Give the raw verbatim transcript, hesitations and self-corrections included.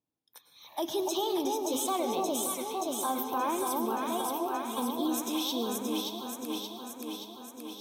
A contains the settlements of Barnes, Wise, and East Sheen.